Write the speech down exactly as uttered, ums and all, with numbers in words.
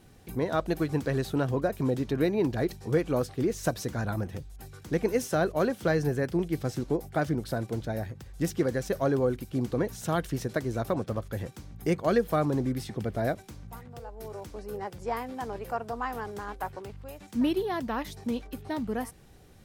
में आपने कुछ दिन पहले सुना होगा कि मेडिटेरेनियन डाइट वेट लॉस के लिए सबसे कारआमद है, लेकिन इस साल ऑलिव फ्लाइज ने जैतून की फसल को काफी नुकसान पहुंचाया है, जिसकी वजह से ऑलिव ऑयल की कीमतों में साठ फीसद तक इजाफा मुतवक्का है। एक ऑलिव फार्मर ने बीबीसी को बताया, मेरी याददाश्त में इतना बुरा